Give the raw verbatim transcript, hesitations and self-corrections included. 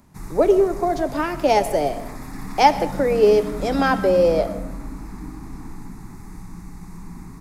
Where do you record your podcast at? At the crib, in my bed.